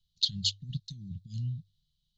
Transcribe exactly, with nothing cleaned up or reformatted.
Transporte urbano